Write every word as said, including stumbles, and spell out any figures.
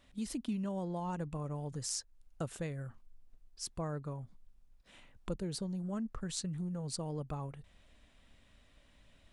You think you know a lot about all this affair, Spargo, but there's only one person who knows all about it.